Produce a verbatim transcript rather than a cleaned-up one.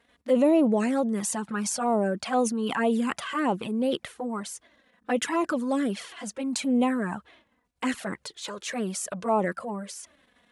The very wildness of my sorrow tells me I yet have innate force. My track of life has been too narrow. Effort shall trace a broader course.